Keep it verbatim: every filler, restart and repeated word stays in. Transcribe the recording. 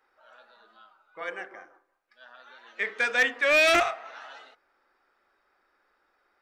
কয় না কা একটা দায়িত্ব